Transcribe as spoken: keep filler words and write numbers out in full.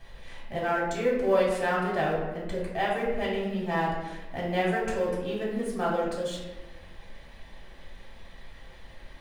And our dear boy found it out, and took every penny he had, and never told even his mother till she